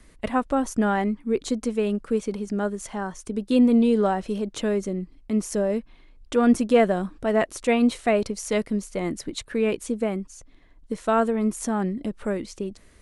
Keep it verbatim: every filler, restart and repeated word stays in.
At half past nine, Richard Devine quitted his mother's house to begin the new life he had chosen, and so, drawn together by that strange fate of circumstance which creates events, the father and son approached each